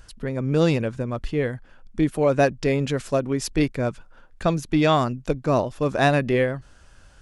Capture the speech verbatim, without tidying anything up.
Let's bring a million of them up here, before that danger flood we speak of comes beyond the Gulf of Anadyr.